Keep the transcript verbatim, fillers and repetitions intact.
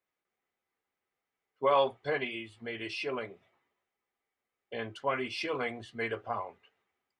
Twelve pennies made a shilling, and twenty shillings made a pound.